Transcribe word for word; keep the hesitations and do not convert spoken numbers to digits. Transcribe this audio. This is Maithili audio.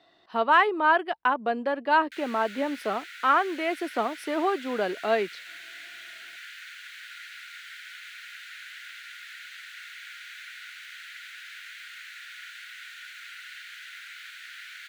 हवाई मार्ग आ बन्दरगाह के माध्यमसँ आन देशसँ सेहो जुड़ल अछि।